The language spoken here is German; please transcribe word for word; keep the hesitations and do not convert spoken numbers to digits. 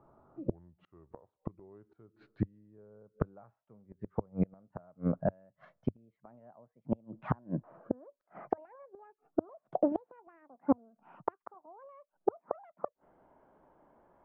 Und äh, was bedeutet die äh, Belastung, die Sie vorhin genannt haben, äh, die die Schwangere auf sich nehmen kann? Hm? Solange wir nicht sicher sagen können, dass Corona nicht hundert Prozent